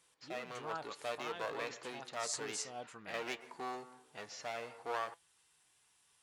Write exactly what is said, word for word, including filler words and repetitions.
Simon was to study about Leslie Charteris, Eric Koo, and Sai Hua